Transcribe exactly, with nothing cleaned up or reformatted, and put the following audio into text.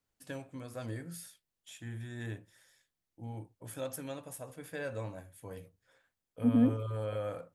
Tenho com meus amigos. Tive. O, o final de semana passado foi feriadão, né? Foi. Uhum.